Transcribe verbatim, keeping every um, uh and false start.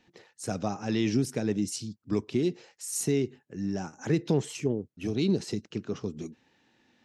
Ça va aller jusqu'à la vessie bloquée. C'est la rétention d'urine, c'est quelque chose de